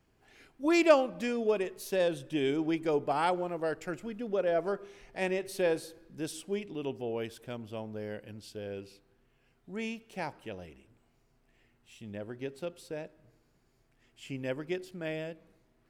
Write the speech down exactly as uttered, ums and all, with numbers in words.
We don't do what it says do. We go by one of our churches. We do whatever. And it says, this sweet little voice comes on there and says, recalculating. She never gets upset. She never gets mad.